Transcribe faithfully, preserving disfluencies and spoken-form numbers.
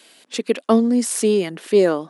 She could only see and feel